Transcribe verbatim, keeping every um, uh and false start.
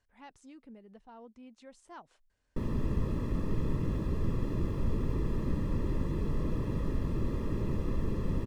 Perhaps you committed the foul deeds yourself.